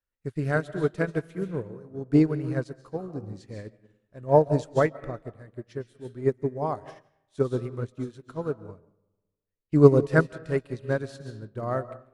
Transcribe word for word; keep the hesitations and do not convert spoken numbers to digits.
If he has to attend a funeral, it will be when he has a cold in his head, and all his white pocket handkerchiefs will be at the wash, so that he must use a colored one. He will attempt to take his medicine in the dark,